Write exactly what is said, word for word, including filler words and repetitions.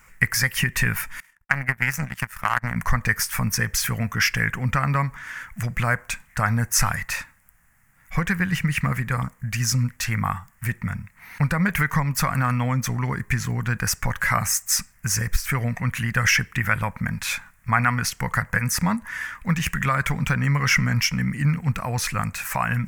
Executive einige wesentliche Fragen im Kontext von Selbstführung gestellt, unter anderem, wo bleibt deine Zeit? Heute will ich mich mal wieder diesem Thema widmen. Und damit willkommen zu einer neuen Solo-Episode des Podcasts Selbstführung und Leadership Development. Mein Name ist Burkhard Benzmann und ich begleite unternehmerische Menschen im In- und Ausland, vor allem